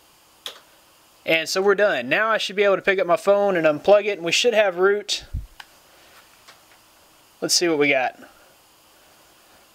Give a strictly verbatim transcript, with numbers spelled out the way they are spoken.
And so we're done. Now I should be able to pick up my phone and unplug it, and we should have root. Let's see what we got.